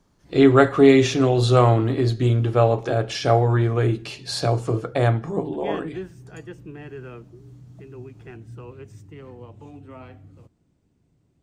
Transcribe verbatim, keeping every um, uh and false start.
A recreational zone is being developed at Showery Lake, south of Ambro. Yeah, this, I just made it uh, in the weekend, so it's still uh, bone dry. So.